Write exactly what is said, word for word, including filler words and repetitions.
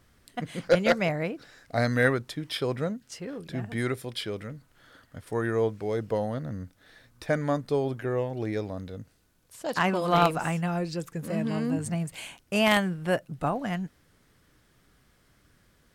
And you're married. I am married with two children. Two, Two yes. beautiful children. My four-year-old boy, Bowen, and ten-month-old girl, Leah London. Such I cool love, names. I know, I was just going to say mm-hmm. I love those names. And the Bowen,